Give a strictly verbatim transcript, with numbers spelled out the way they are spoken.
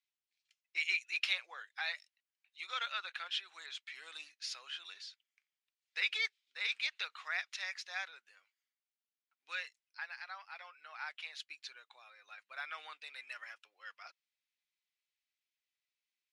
It, it, it can't work. I you go to other countries where it's purely socialist, they get they get the crap taxed out of them. But I, I don't I don't know. I can't speak to their quality of life. But I know one thing they never have to worry about.